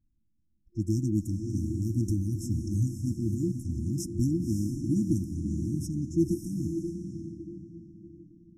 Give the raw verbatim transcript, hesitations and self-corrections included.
Together we can live in direction to help people view Christ, build and rebuild lives in the truth of God.